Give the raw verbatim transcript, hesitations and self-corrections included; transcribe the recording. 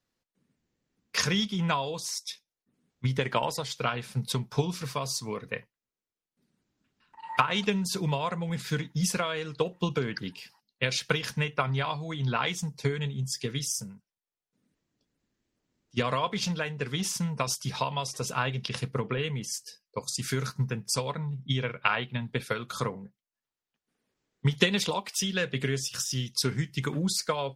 Krieg in Nahost, wie der Gazastreifen zum Pulverfass wurde. Bidens Umarmung für Israel doppelbödig. Er spricht Netanyahu in leisen Tönen ins Gewissen. Die arabischen Länder wissen, dass die Hamas das eigentliche Problem ist, doch sie fürchten den Zorn ihrer eigenen Bevölkerung. Mit diesen Schlagzeilen begrüße ich Sie zur heutigen Ausgabe